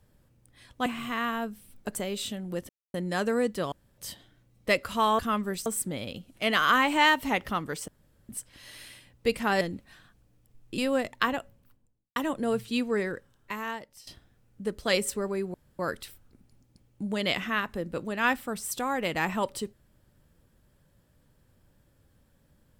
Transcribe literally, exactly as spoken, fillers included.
Like have a conversation with another adult that calls converses me, and I have had conversations because you, I don't, I don't know if you were at the place where we worked when it happened, but when I first started, I helped to